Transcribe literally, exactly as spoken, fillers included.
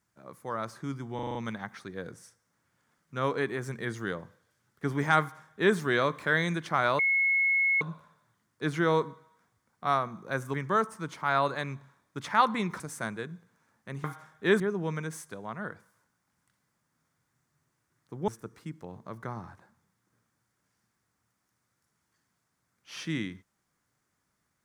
uh, for us who the woman actually is. No, it isn't Israel. Because we have Israel carrying the child, Israel um, as giving birth to the child, and the child being ascended, and he, here the woman is still on earth. The woman is the people of God. She